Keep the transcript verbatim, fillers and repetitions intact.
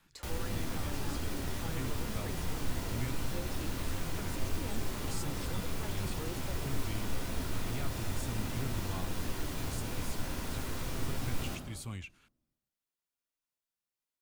Restrições